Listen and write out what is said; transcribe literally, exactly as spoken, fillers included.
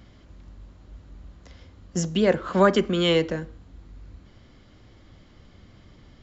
сбер хватит меня это